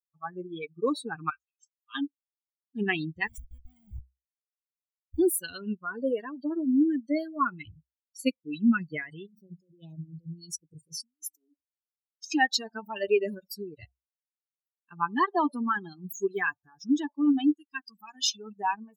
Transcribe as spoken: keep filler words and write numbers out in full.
cavalerie grosul armatei musulman înaintea. Însă, în vale erau doar o mână de oameni, secui, maghiarii, infanteria moldovenească profesionistă și acea cavalerie de hărțuire. Avangarda otomană, înfuriată, ajunge acolo înainte ca tovarășilor de arme